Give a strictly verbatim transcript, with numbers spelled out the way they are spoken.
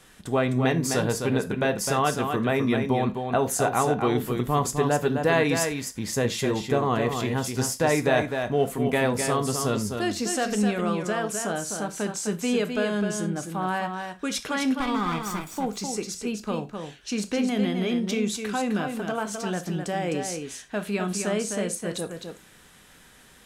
Dwayne Mensah has been at the bedside of Romanian-born Elsa Albu for the past eleven days. He says she'll die if she has to stay there. More from Gail Sanderson. thirty-seven-year-old Elsa suffered severe burns in the fire, which claimed the lives of forty-six people. She's been in an induced coma for the last eleven days. Her fiancé says that